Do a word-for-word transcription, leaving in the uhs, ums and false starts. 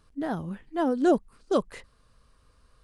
No, no, look, look.